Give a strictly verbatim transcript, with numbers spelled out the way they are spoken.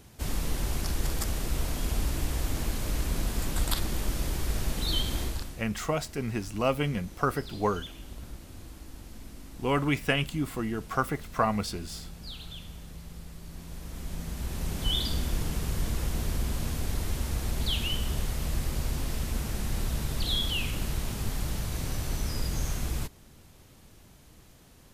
and trust in his loving and perfect word. Lord, we thank you for your perfect promises.